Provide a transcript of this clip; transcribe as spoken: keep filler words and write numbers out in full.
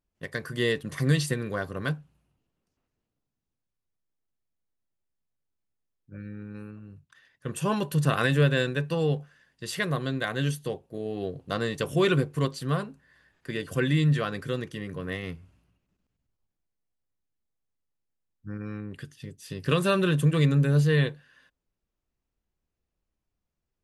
약간 그게 좀 당연시 되는 거야, 그러면? 음, 그럼 처음부터 잘 안 해줘야 되는데 또 이제 시간 남았는데 안 해줄 수도 없고 나는 이제 호의를 베풀었지만 그게 권리인 줄 아는 그런 느낌인 거네. 음, 그치, 그치. 그런 사람들은 종종 있는데 사실